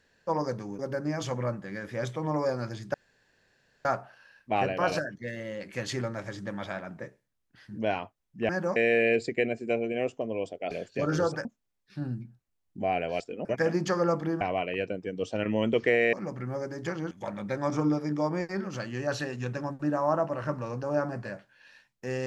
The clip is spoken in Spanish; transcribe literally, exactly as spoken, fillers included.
todo lo que tuve, que tenía sobrante, que decía, esto no lo voy a necesitar. ¿Qué Vale, pasa? vale. Que, que sí lo necesité más adelante. Ya, ya. Pero, Eh, sí que necesitas el dinero es cuando lo sacas. Hostia, por pues eso está- te, Vale, vale, ¿no? te he dicho que lo primero, Ah, vale, ya te entiendo. O sea, en el momento que... lo primero que te he dicho es cuando tengo un sueldo de cinco mil, o sea, yo ya sé, yo tengo mira ahora, por ejemplo, dónde voy a meter